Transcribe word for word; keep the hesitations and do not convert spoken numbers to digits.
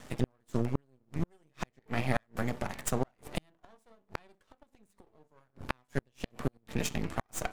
in order to really, really hydrate my hair and bring it back to life. And also, I have a couple things to go over after the shampoo and conditioning process.